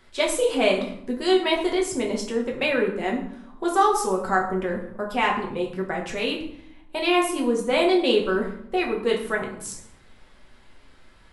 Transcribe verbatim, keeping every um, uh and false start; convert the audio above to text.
Jesse Head, the good Methodist minister that married them, was also a carpenter or cabinet maker by trade, and as he was then a neighbor, they were good friends.